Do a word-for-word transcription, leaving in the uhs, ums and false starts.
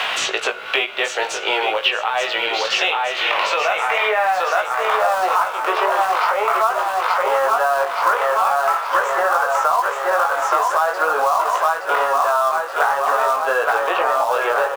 It's a big difference in what your eyes are used to seeing. So that's the uh, so that's the uh, Hockey Vision training fund. And uh, great, uh, great in and of itself. It slides really well. It slides really well. And um, I enjoy the, the vision quality of it.